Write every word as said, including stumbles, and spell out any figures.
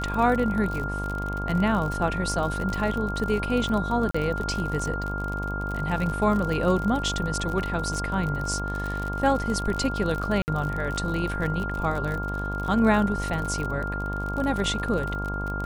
worked hard in her youth, and now thought herself entitled to the occasional holiday of a tea visit, and having formerly owed much to Mister Woodhouse's kindness, felt his particular claim on her to leave her neat parlour, hung round with fancy work, whenever she could,